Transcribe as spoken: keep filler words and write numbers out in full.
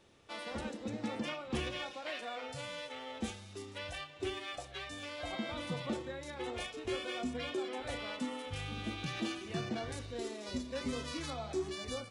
Chivas,